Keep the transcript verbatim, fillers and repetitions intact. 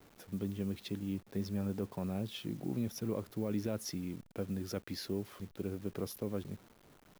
to będziemy chcieli tej zmiany dokonać, głównie w celu aktualizacji pewnych zapisów, niektóre wyprostować,